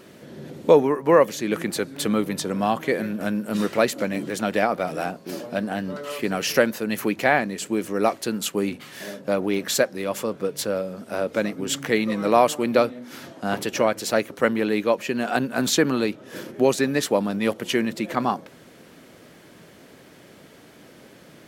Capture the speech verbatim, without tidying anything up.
Well, we're, we're obviously looking to, to move into the market and, and, and replace Bennett. There's no doubt about that, and and you know strengthen if we can. It's with reluctance we uh, we accept the offer, but uh, uh, Bennett was keen in the last window uh, to try to take a Premier League option, and, and similarly was in this one when the opportunity come up.